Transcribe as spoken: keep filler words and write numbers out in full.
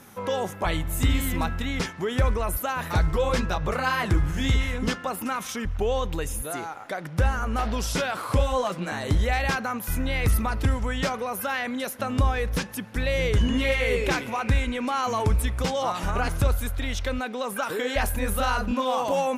Готов пойти, смотри, в ее глазах огонь добра, любви, не познавший подлости. Да. Когда на душе холодно, я рядом с ней, смотрю в ее глаза, и мне становится теплее дней. Как воды немало утекло, ага. Растет сестричка на глазах, и я с ней заодно.